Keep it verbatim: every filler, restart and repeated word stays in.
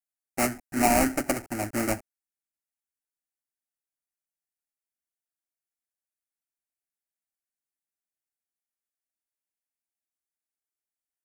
pues no hay que personalizar.